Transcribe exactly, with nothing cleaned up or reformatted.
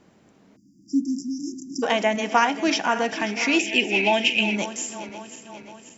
to identify which other countries it will launch in next.